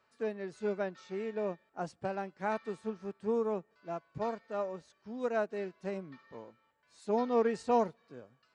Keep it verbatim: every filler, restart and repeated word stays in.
Nel suo Vangelo ha spalancato sul futuro la porta oscura del tempo. Sono risorto